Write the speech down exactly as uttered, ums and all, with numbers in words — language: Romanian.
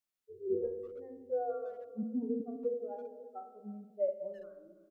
Spunem că în momentul acesta platforme este online.